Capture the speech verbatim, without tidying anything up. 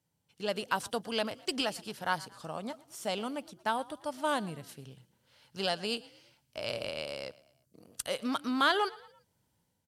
Δηλαδή αυτό που λέμε, την κλασική φράση χρόνια, θέλω να κοιτάω το ταβάνι ρε φίλε. Δηλαδή, ε, ε, μ- μάλλον